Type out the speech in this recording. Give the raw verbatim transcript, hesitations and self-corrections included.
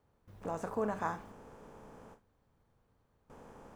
รอสักครู่นะคะ